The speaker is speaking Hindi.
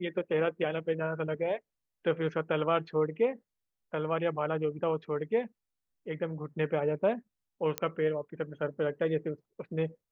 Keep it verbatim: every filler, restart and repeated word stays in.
ये तो चेहरा त्याना पे जाना तो लगा है। तो फिर उसका तलवार छोड़ के, तलवार या भाला जो भी था वो छोड़ के एकदम घुटने पे आ जाता है, और उसका पैर वापिस अपने सर पे रखता है, जैसे उस, उसने